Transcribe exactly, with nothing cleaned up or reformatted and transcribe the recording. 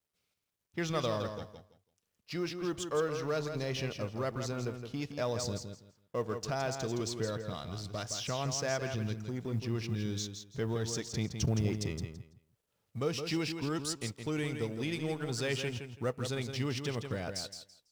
Here's another article. Jewish groups urge resignation of Representative Keith Ellison over ties to Louis Farrakhan. This is by Sean Savage in the Cleveland Jewish News, February sixteenth, twenty eighteen. Most Jewish groups, including the leading organization representing Jewish Democrats,